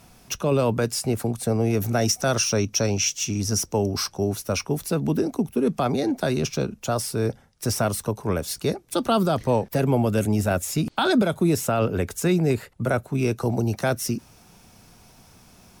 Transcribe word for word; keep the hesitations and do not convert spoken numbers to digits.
W szkole obecnie funkcjonuje w najstarszej części zespołu szkół w Staszkówce, w budynku, który pamięta jeszcze czasy cesarsko-królewskie. Co prawda po termomodernizacji, ale brakuje sal lekcyjnych, brakuje komunikacji.